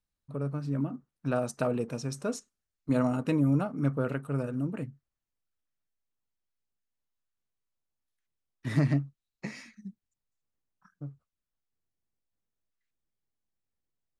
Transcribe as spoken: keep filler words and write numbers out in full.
acuerdo cómo se llama, las tabletas estas. Mi hermana tenía una, ¿me puede recordar el nombre?